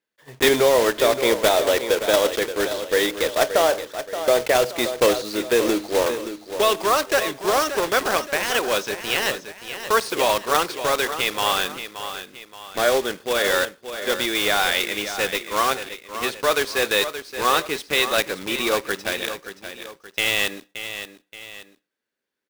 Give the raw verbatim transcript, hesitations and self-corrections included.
Dude, Nora, we're talking about, like, the Belichick versus Brady camps. I thought Gronkowski's post was a bit lukewarm. Well, Gronk, Gronk, remember how bad it was at the end. First of all, Gronk's brother came on, my old employer, W E I, and he said that Gronk, his brother said that Gronk is paid like a mediocre tight end. And, and, and,